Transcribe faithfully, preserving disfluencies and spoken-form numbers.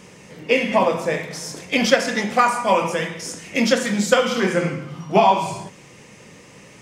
in politics, interested in class politics, interested in socialism, was